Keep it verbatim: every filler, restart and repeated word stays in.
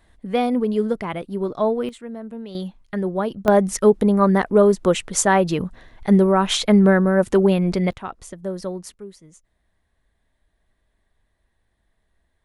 Then, when you look at it, you will always remember me, and the white buds opening on that rose bush beside you, and the rush and murmur of the wind in the tops of those old spruces.